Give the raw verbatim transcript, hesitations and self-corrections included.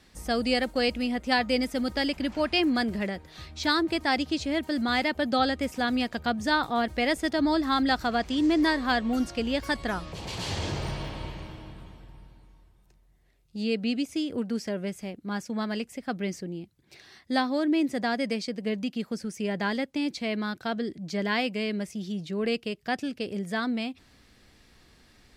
Saudi अरब Kuwait में हथियार देने से मुतालिक रिपोर्टें मनगढ़ंत। शाम के तारीखी शहर पलमायरा पर दौलत इस्लामिया का कब्जा और पैरासिटामोल हामला खवातीन में नर हार्मोन्स के लिए खतरा। ये बीबीसी उर्दू सर्विस है। मासूमा मलिक से खबरें सुनिए। लाहौर में इंसदाद दहशतगर्दी की खुसूसी अदालत ने छह माह कबल जलाए गए मसीही जोड़े के कत्ल के इल्ज़ाम में